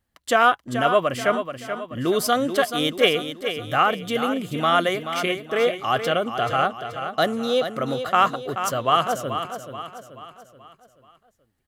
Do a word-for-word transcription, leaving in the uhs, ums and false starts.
च नववर्षं लूसूङ् च एते दार्जिलिङ्ग् हिमालयक्षेत्रे आचरन्तः अन्ये प्रमुखाः उत्सवाः सन्ति।